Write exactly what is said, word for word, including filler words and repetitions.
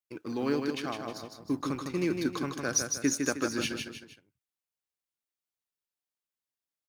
loyal to Charles, who continued to contest his deposition.